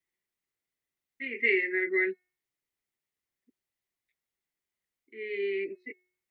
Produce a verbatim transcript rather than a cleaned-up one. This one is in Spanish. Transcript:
Sí, sí, tal cual. Y sí,